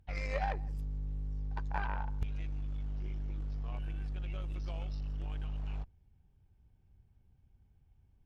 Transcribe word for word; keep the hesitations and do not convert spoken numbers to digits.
Yes! He didn't. He, he, I think he's going to go for goal. Why not?